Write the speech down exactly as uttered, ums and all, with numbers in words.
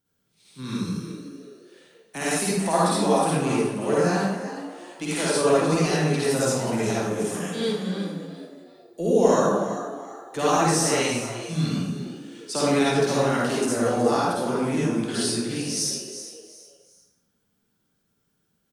Hmm. And I think far too often we ignore that because we're like, well, the enemy just doesn't want me to have a good friend. Mm-hmm. Or God is saying, hmm. So I'm going to have to tell our kids their whole lives, what do we do? We pursue peace.